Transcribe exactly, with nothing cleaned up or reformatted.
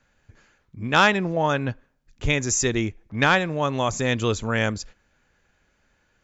Nine and one Kansas City, nine and one Los Angeles Rams.